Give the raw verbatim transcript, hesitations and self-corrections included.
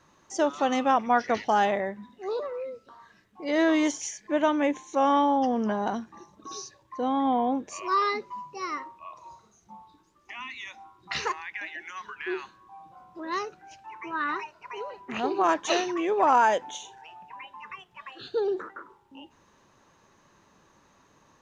So funny about Markiplier. Ew, you spit on my phone. Don't. What's that? Got you. I got your number now. What? What? I'm watching. You watch.